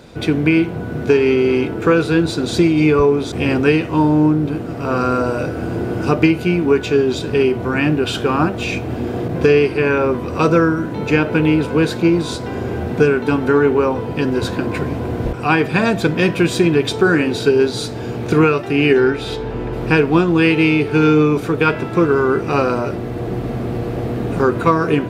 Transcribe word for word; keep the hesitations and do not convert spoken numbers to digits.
to meet the presidents and C E Os, and they owned uh, Hibiki, which is a brand of scotch. They have other Japanese whiskeys that have done very well in this country. I've had some interesting experiences throughout the years. Had one lady who forgot to put her uh, her car in